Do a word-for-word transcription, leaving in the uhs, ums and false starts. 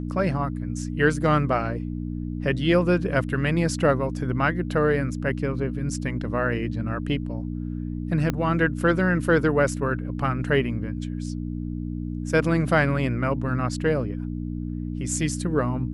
Clay Hawkins, years gone by, had yielded after many a struggle to the migratory and speculative instinct of our age and our people, and had wandered further and further westward upon trading ventures. Settling finally in Melbourne, Australia, he ceased to roam